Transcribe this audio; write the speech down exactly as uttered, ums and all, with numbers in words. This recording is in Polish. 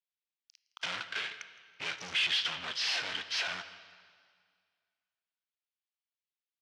Tak, jak musi stonąć serce.